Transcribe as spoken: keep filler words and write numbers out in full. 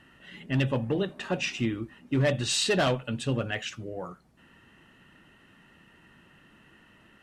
And if a bullet touched you, you had to sit out until the next war.